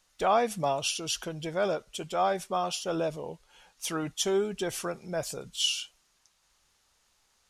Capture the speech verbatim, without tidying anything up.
Dive masters can develop to dive master level through two different methods.